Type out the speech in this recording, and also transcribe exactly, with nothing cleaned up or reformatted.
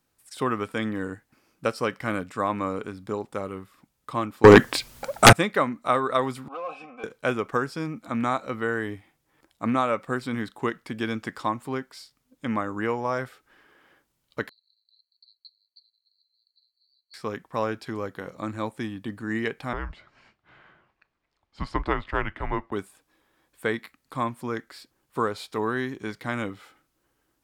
sort of a thing you're, that's like kind of drama is built out of conflict. I think I'm, I, I was realizing that as a person, I'm not a very, I'm not a person who's quick to get into conflicts in my real life. Like, it's like probably to like an unhealthy degree at times. So sometimes trying to come up with fake conflicts for a story is kind of